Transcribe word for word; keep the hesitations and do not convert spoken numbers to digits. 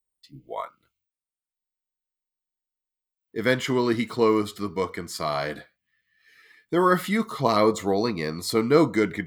twenty-one. Eventually, he closed the book and sighed. There were a few clouds rolling in, so no good could